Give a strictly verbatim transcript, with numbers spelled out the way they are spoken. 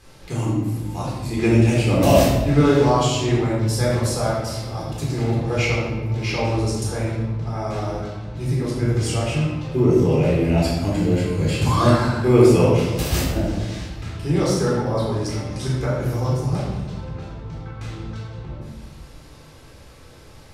going, fuck, is he going to catch you or not? You really last year when Sam was sacked, uh, particularly all the pressure on your shoulders as a team, uh, do you think it was a bit of a distraction? Who would have thought I'd even ask a controversial question? Who would have thought? Yeah. Can you guys sterilise what he's going to click that with the lights like?